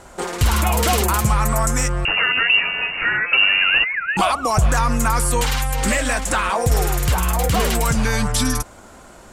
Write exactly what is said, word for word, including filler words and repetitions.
I'm on it. My body damn naso, me let out. Me one inch.